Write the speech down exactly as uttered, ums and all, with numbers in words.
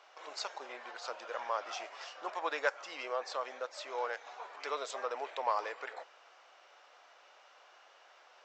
Un sacco di personaggi drammatici, non proprio dei cattivi, ma insomma fin d'azione, tutte cose sono andate molto male, per cui